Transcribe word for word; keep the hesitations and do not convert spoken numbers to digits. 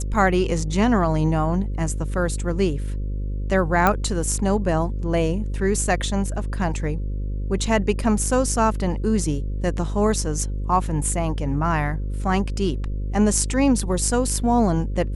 party is generally known as the First Relief. Their route to the snow belt lay through sections of country which had become so soft and oozy that the horses often sank in mire, flank deep, and the streams were so swollen that